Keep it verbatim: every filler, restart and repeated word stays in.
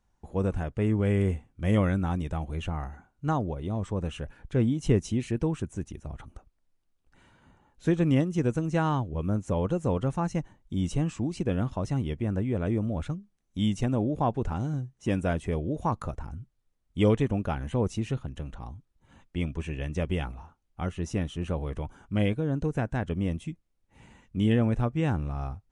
活得太卑微，没有人拿你当回事儿。那我要说的是，这一切其实都是自己造成的。随着年纪的增加，我们走着走着发现，以前熟悉的人好像也变得越来越陌生。以前的无话不谈，现在却无话可谈。有这种感受其实很正常，并不是人家变了，而是现实社会中每个人都在戴着面具。你认为他变了，